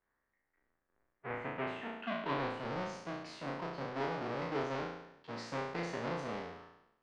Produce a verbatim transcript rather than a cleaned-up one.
C'était surtout pendant ses inspections quotidiennes des magasins qu'il sentait sa misère.